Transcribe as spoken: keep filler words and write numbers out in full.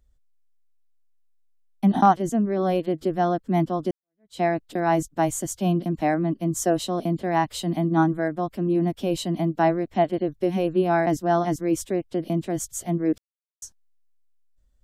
An autism-related developmental disorder characterized by sustained impairment in social interaction and nonverbal communication and by repetitive behavior as well as restricted interests and routines.